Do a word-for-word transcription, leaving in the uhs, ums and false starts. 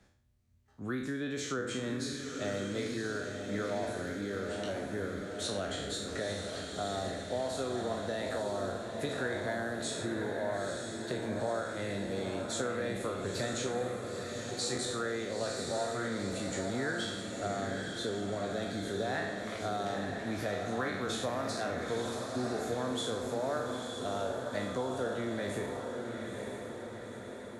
read through the descriptions and make your your offer, your uh, your selections. Okay. Um, also, we want to thank our fifth grade parents who are taking part in a survey for potential sixth grade elective offering in future years. Um, so we want to thank you for that. Um, we've had great response out of both Google Forms so far, uh, and both are due May fifteenth.